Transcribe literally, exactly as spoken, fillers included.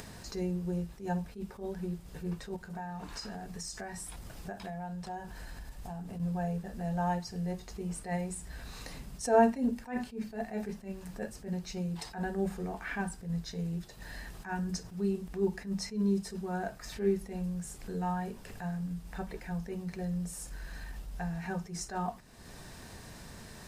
to do with young people who, who talk about uh, the stress that they're under um, in the way that their lives are lived these days. So I think thank you for everything that's been achieved, and an awful lot has been achieved, and we will continue to work through things like um, Public Health England's uh, Healthy Start